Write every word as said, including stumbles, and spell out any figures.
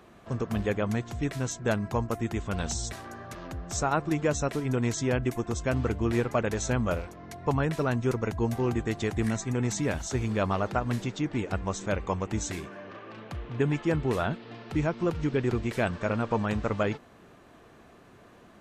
untuk menjaga match fitness dan competitiveness. Saat Liga satu Indonesia diputuskan bergulir pada Desember, pemain telanjur berkumpul di T C Timnas Indonesia sehingga malah tak mencicipi atmosfer kompetisi. Demikian pula, pihak klub juga dirugikan karena pemain terbaik